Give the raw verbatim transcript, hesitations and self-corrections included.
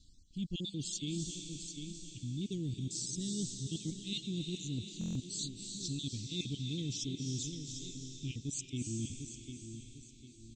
People will say that neither himself nor any of his adherents shall behave in their souls by this day.